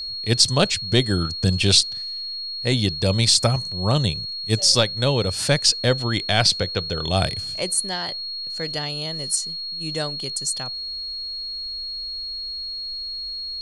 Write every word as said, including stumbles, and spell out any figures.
It's much bigger than just, hey, you dummy, stop running. It's so, like, no, it affects every aspect of their life. It's not for Diane. It's you don't get to stop